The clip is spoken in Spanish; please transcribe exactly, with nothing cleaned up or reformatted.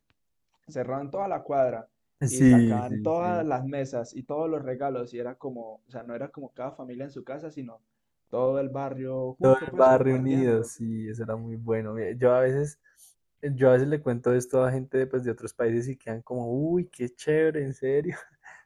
cerraban toda la cuadra y Sí, sacaban sí, todas sí. las mesas y todos los regalos y era como, o sea, no era como cada familia en su casa, sino todo el barrio Todo junto, el pues barrio unido, compartiendo. sí, eso era muy bueno. Mira, Yo a veces, yo a veces le cuento esto a gente pues, de otros países y quedan como, uy, qué chévere, en serio.